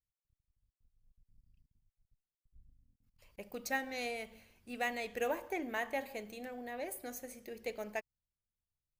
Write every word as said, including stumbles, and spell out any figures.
Escúchame, Ivana, ¿y probaste el mate argentino alguna vez? No sé si tuviste contacto.